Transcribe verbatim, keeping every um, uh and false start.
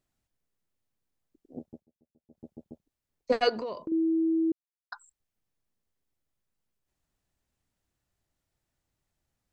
Jago.